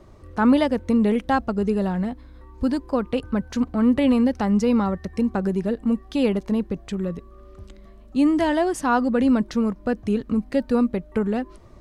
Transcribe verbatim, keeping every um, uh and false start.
தமிழகத்தின் டெல்டா பகுதிகளான புதுக்கோட்டை மற்றும் ஒன்றிணைந்த தஞ்சை மாவட்டத்தின் பகுதிகள் முக்கிய இடத்தினை பெற்றுள்ளது. இந்த அளவு சாகுபடி மற்றும் உற்பத்தியில் முக்கியத்துவம் பெற்றுள்ள